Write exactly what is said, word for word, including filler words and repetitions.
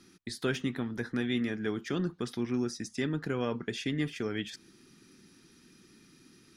Источником вдохновения для ученых послужила система кровообращения в человеческом организме.